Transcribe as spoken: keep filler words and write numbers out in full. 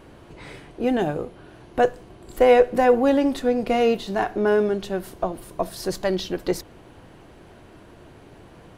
you know, but they're, they're willing to engage in that moment of, of, of suspension of disbelief.